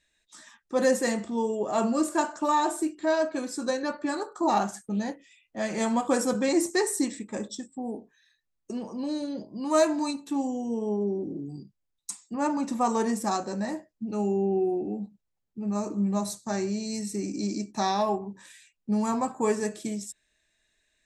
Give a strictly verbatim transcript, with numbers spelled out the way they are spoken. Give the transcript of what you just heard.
Por exemplo, a música clássica, que eu estudei ainda piano clássico, né? É, é uma coisa bem específica, tipo, n- não, não é muito, não é muito valorizada, né? No, no, no- no nosso país e, e- e tal. Não é uma coisa que